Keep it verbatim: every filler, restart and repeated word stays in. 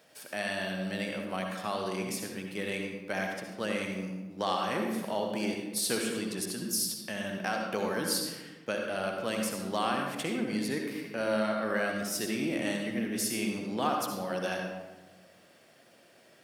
and many of my colleagues have been getting back to playing live, albeit socially distanced and outdoors, but uh, playing some live chamber music uh, around the city, and you're going to be seeing lots more of that